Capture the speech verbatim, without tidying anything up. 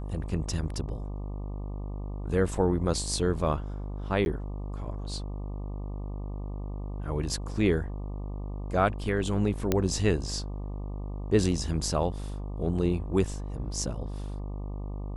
and contemptible. Therefore we must serve a higher cause. Now it is clear, God cares only for what is His, busies Himself only with Himself.